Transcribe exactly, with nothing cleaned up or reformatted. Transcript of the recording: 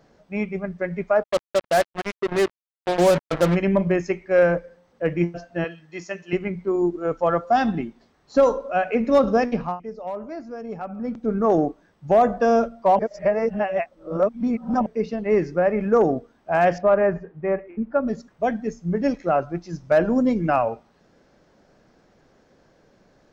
need even twenty-five percent of that money to live over the minimum basic uh, uh, decent living to uh, for a family. So uh, it was very hard. It is always very humbling to know what the competition is very low as far as their income is, but this middle class, which is ballooning now,